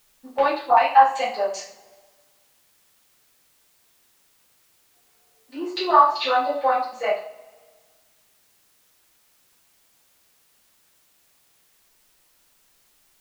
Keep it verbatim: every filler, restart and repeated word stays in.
Point Y as centers. These two arcs join at point Z.